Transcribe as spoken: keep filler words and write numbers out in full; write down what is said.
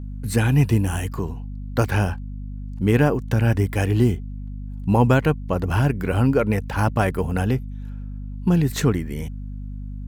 जाने दिन आएको तथा मेरा उत्तराधिकारीले मबाट पदभार ग्रहण गर्ने थाहा पाएको हुनाले मैले छोडिदिएँ।